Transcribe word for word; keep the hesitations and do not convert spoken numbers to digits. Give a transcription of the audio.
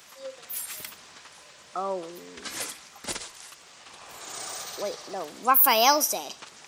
Oh. Wait, no. Raphael's there.